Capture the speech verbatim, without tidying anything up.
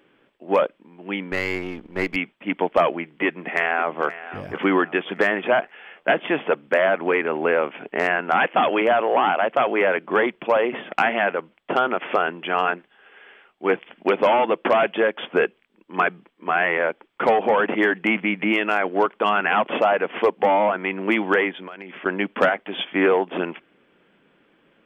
what we may, maybe people thought we didn't have, or yeah. if we were disadvantaged. That, that's just a bad way to live. And I thought we had a lot. I thought we had a great place. I had a ton of fun, John, with with all the projects that my my uh, cohort here, D V D, and I worked on outside of football. I mean, we raised money for new practice fields and